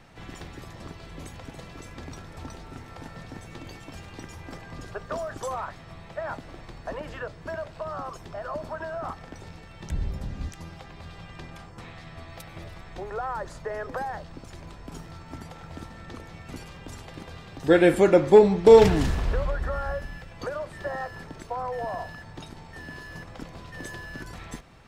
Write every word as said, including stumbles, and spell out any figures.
The door's locked. F, I need you to fit a bomb and open it up. We live, stand back. Ready for the boom boom. Silver drive, middle stack, far wall.